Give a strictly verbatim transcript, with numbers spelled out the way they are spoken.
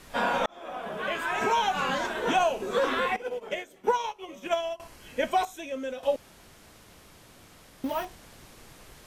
It's problems. Yo, it's problems, y'all. If I see him in an open light,